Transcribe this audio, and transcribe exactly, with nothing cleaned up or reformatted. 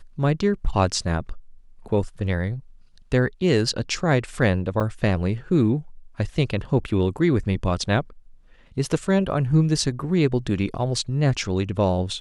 "My dear Podsnap," quoth Veneering, "there is a tried friend of our family who, I think and hope you will agree with me, Podsnap, is the friend on whom this agreeable duty almost naturally devolves.